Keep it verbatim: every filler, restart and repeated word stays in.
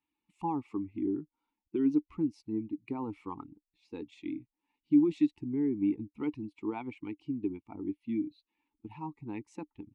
"Far from here, there is a prince named Galifron," said she. "He wishes to marry me and threatens to ravish my kingdom if I refuse. But how can I accept him?